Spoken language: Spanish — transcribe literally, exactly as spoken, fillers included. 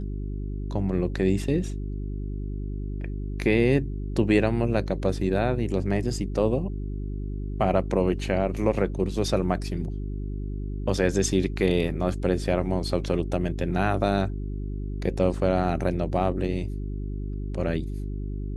como lo que dices, que tuviéramos la capacidad y los medios y todo para aprovechar los recursos al máximo. O sea, es decir, que no despreciáramos absolutamente nada, que todo fuera renovable, por ahí.